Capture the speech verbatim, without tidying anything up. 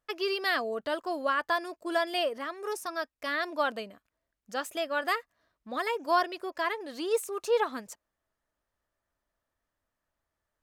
गिरीमा होटलको वातानुकूलनले राम्रोसँग काम गर्दैन जसले गर्दा मलाई गर्मीको कारण रिस उठिरहन्छ।